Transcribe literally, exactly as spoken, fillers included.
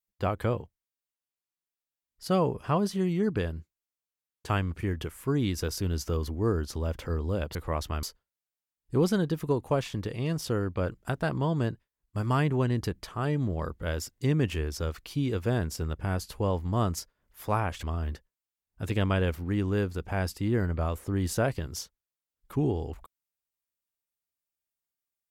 dot co. So, how has your year been? Time appeared to freeze as soon as those words left her lips across my mind. It wasn't a difficult question to answer, but at that moment, my mind went into time warp as images of key events in the past twelve months flashed in my mind. I think I might have relived the past year in about three seconds. Cool.